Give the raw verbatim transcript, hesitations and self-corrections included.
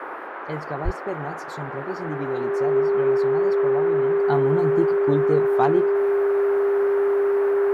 Els cavalls pernats són roques individualitzades relacionades probablement amb un antic culte fàl·lic.